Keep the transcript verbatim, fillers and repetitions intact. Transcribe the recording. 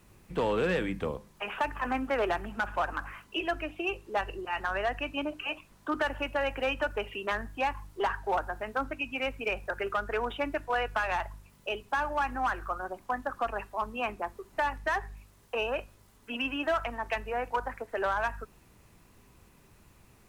o de débito. Exactamente de la misma forma. Y lo que sí, la, la novedad que tiene es que tu tarjeta de crédito te financia las cuotas. Entonces, ¿qué quiere decir esto? Que el contribuyente puede pagar el pago anual con los descuentos correspondientes a sus tasas, eh, dividido en la cantidad de cuotas que se lo haga a su